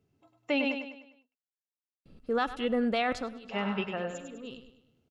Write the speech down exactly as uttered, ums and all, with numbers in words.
Think. He left it in there till he can because... Me.